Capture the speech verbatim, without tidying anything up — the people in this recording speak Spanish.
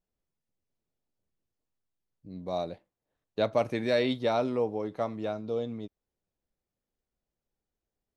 Vale. Y a partir de ahí ya lo voy cambiando en mi...